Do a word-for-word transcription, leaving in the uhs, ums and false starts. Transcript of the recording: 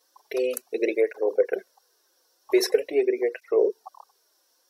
T aggregate row pattern. Basically, T aggregate row